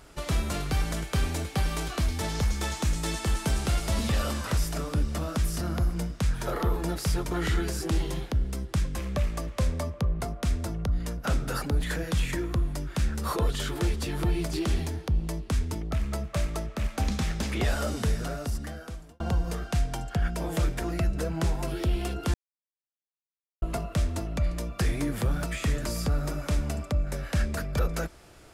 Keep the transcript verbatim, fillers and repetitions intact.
Я простой пацан, ровно все по жизни. Отдохнуть хочу, хочешь выйти, выйди. Пьяный разговор, выпил и домой. Ты вообще сам кто так?